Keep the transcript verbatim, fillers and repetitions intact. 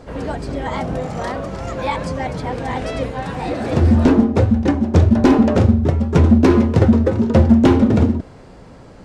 We got to do it everywhere. We had to go to everywhere to do everything.